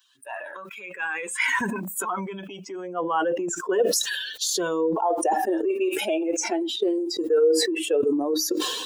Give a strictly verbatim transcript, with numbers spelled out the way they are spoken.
better. Okay, guys, so I'm going to be doing a lot of these clips, so I'll definitely be paying attention to those who show the most support.